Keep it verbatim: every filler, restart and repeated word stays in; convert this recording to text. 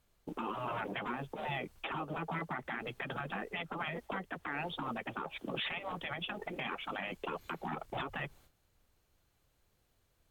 对吧？মানে খেলাধুলা করার পর একটা অ্যাডিক্টেড হয়ে যায়, এইভাবে কয়েকটা প্যারেন্টস আমাদের কাছে আসলো। সেই মোটিভেশন থেকে আসলে ক্লাবটা করা। যাতে